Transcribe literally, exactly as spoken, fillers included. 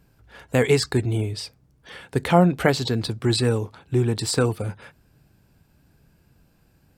There is good news. The current president of Brazil, Lula da Silva,